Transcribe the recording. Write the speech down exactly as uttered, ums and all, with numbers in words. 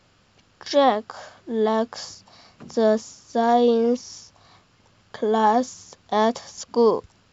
Jack likes the science class at school.